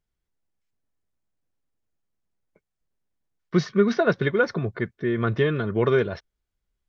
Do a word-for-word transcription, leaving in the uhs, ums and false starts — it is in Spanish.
Pues me gustan las películas como que te mantienen al borde de las...